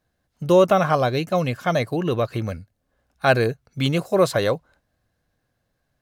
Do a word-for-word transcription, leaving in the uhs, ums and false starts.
द' दानहालागै गावनि खानाइखौ लोबाखैमोन आरो बिनि खर' सायाव